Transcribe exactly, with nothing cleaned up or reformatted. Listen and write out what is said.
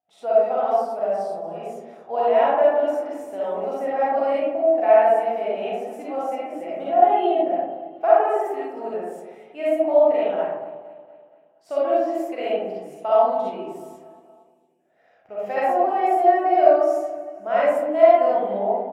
suavivar nossos corações, olhar para a transcrição e você vai poder encontrar as referências se você quiser. Melhor ainda, vá para as Escrituras e as encontrem lá. Sobre os descrentes, Paulo diz: professam conhecer a Deus, mas negam-no